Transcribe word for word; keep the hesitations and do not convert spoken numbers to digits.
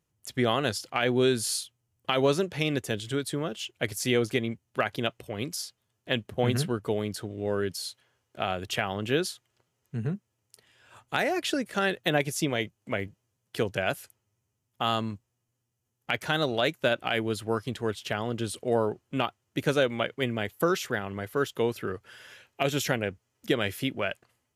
to be honest, I was I wasn't paying attention to it too much. I could see I was getting racking up points, and points mm-hmm. were going towards uh, the challenges. Mm-hmm. I actually kind of, and I could see my my kill death. Um, I kind of like that I was working towards challenges, or not, because I my in my first round, my first go through, I was just trying to get my feet wet.